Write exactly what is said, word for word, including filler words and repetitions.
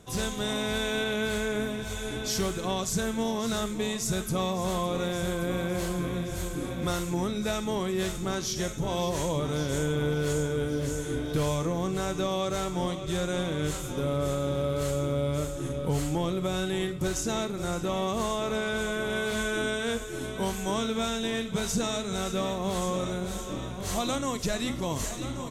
شد آسمونم بی ستاره، من موندم و یک مشک پاره، دارو ندارم و گرفتم، ام البنین پسر نداره، ام البنین پسر نداره. حالا نوکری کن.